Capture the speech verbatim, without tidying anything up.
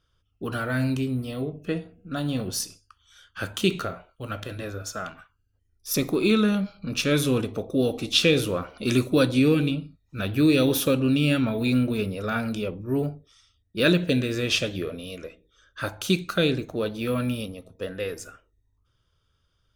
Una rangi nyeupe na nyeusi. Hakika unapendeza sana. Siku ile mchezo ulipokuwa ukichezwa ilikuwa jioni, na juu ya uso wa dunia mawingu yenye rangi ya bluu yalipendezesha jioni ile. Hakika ilikuwa jioni yenye kupendeza.